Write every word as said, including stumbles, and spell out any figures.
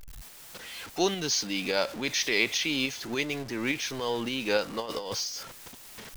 Bundesliga, which they achieved winning the regional Liga Nordost.